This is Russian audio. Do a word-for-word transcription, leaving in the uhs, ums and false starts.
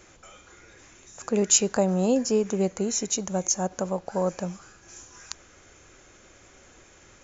включи комедии две тысячи двадцатого года